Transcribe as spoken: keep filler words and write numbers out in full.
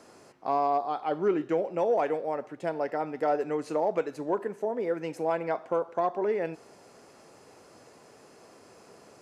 Uh, I, I really don't know. I don't want to pretend like I'm the guy that knows it all, but it's working for me. Everything's lining up per properly, and